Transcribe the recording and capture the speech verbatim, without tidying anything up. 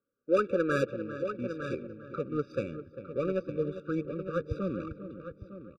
One can imagine these two, couple of sands, running up the little street under bright sunlight.